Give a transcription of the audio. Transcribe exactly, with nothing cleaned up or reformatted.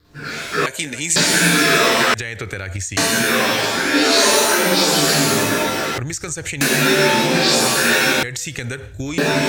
कि नहीं जाए तो तैराकी सीख। और मिसकंसेप्शन डेड सी के अंदर कोई